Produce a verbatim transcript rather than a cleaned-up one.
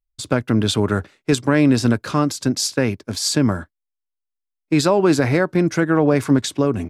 spectrum disorder, his brain is in a constant state of simmer. He's always a hairpin trigger away from exploding.